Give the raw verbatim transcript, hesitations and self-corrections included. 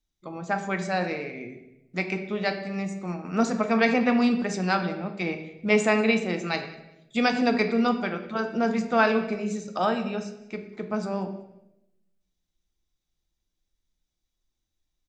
como esa fuerza de, de que tú ya tienes como, no sé, por ejemplo, hay gente muy impresionable, ¿no? Que ve sangre y se desmaya. Yo imagino que tú no, pero tú has- no has visto algo que dices, ay Dios, ¿qué, qué pasó?